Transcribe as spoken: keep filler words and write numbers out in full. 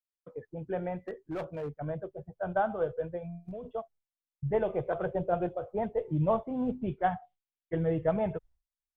porque simplemente los medicamentos que se están dando dependen mucho de lo que está presentando el paciente y no significa que el medicamento